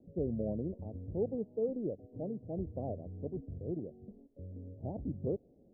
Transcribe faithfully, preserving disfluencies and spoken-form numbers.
Tuesday morning, October thirtieth, twenty twenty-five. October thirtieth. Happy birthday.